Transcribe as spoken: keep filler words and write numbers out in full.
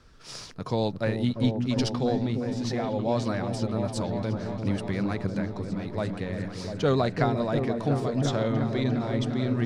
I called, uh, he, he, he just called me to see how I was, and I answered, and I told him, and he was being like a dead good mate, like, uh, Joe, like, kind of like a comforting tone, being nice, being